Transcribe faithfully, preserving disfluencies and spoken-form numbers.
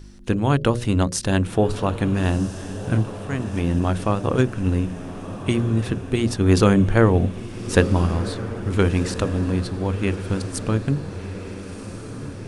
Then why doth he not stand forth like a man, and befriend me and my father openly, even if it be to his own peril?" said Miles, reverting stubbornly to what he had first spoken.